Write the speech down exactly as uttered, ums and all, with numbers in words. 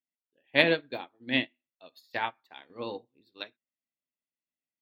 The head of government of South Tyrol is elected.